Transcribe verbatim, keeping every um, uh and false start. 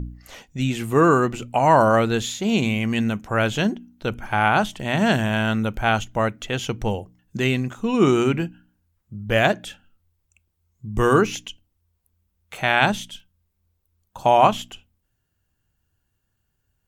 These verbs are the same in the present, the past, and the past participle. They include bet, burst, cast, cost,